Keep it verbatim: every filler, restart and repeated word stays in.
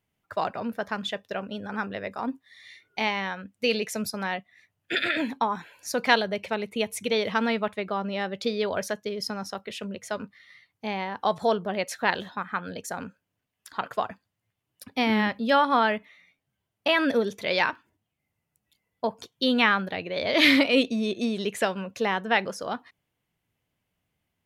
kvar dem för att han köpte dem innan han blev vegan. Eh, det är liksom sån här ja, så kallade kvalitetsgrejer. Han har ju varit vegan i över tio år, så att det är ju sådana saker som liksom eh, av hållbarhetsskäl har han liksom har kvar. Eh, mm. Jag har en ulltröja och inga andra grejer i, i liksom klädväg och så.